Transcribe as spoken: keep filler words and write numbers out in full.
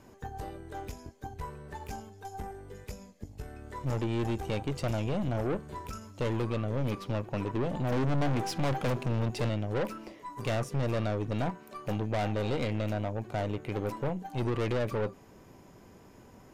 ನೋಡಿ ಈ ರೀತಿಯಾಗಿ ಚೆನ್ನಾಗಿ ನಾವು ತೆಳ್ಳಗೆ ನಾವು ಮಿಕ್ಸ್ ಮಾಡ್ಕೊಂಡಿದ್ದೀವಿ. ನಾವು ಇದನ್ನು ಮಿಕ್ಸ್ ಮಾಡ್ಕೊಳ್ಳೋಕ್ಕಿಂತ ಮುಂಚೆನೇ ನಾವು ಗ್ಯಾಸ್ ಮೇಲೆ ನಾವು ಇದನ್ನು ಒಂದು ಬಾಣಲೆಯಲ್ಲಿ ಎಣ್ಣೆನ ನಾವು ಕಾಯಲಿಕ್ಕೆ ಇಡಬೇಕು. ಇದು ರೆಡಿ ಆಗೋ